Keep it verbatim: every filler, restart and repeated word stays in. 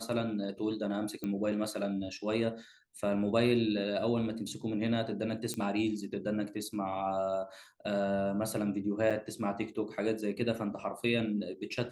مثلا تقول ده انا همسك الموبايل مثلا شويه. فالموبايل اول ما تمسكه من هنا تبدا انك تسمع ريلز، تبدا انك تسمع آه، مثلا فيديوهات، تسمع تيك توك، حاجات زي كده. فانت حرفيا بتشتت